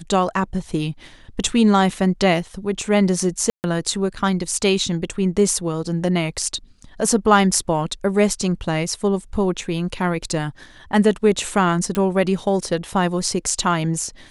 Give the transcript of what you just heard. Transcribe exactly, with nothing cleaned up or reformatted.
dull apathy between life and death, which renders it similar to a kind of station between this world and the next, a sublime spot, a resting place full of poetry and character, and at which France had already halted five or six times,